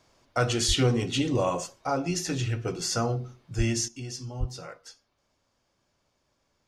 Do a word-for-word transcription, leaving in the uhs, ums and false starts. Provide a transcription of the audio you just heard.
Adicione D. Love à lista de reprodução This Is Mozart.